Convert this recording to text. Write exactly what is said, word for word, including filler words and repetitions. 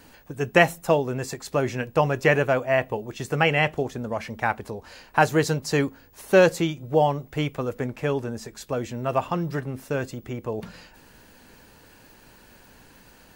that the death toll in this explosion at Domodedovo Airport, which is the main airport in the Russian capital, has risen to thirty-one people have been killed in this explosion, another one hundred thirty people